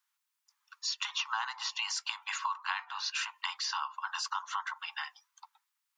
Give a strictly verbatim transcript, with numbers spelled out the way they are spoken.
Stitch manages to escape before Gantu's ship takes off and is confronted by Nani.